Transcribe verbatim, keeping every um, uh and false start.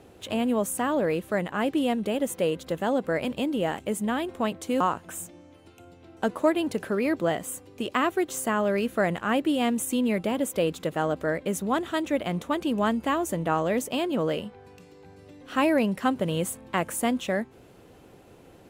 Annual salary for an I B M DataStage developer in India is nine point two lakhs. According to CareerBliss, the average salary for an I B M senior DataStage developer is one hundred twenty-one thousand dollars annually. Hiring companies: Accenture,